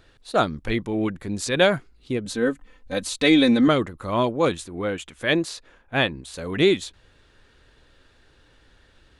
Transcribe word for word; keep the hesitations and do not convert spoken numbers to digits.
Some people would consider, he observed, that stealing the motor car was the worst offence, and so it is.